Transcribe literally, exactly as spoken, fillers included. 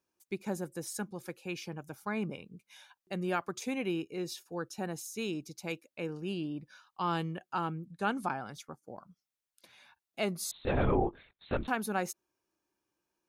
because of the simplification of the framing. And the opportunity is for Tennessee to take a lead on um, gun violence reform. And so sometimes when I